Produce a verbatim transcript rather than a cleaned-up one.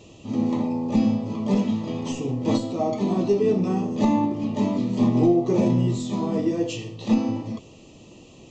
Супостат надменно у границ маячит.